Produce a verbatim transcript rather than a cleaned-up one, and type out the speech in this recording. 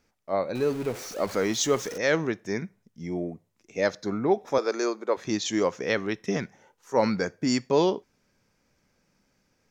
uh, a little bit of, of a history of everything. You have to look for the little bit of history of everything from the people